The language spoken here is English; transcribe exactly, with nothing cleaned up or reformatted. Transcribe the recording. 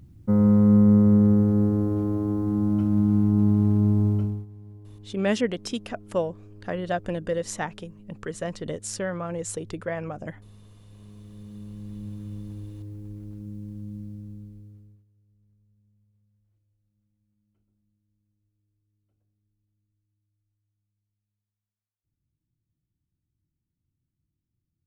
She measured a teacupful, tied it up in a bit of sacking, and presented it ceremoniously to grandmother.